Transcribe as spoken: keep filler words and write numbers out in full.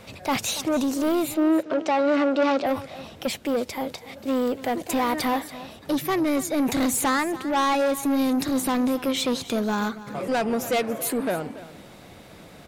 dachte ich nur, die lesen und dann haben die halt auch gespielt halt, wie beim Theater. Ich fand es interessant, weil es eine interessante Geschichte war. Man muss sehr gut zuhören.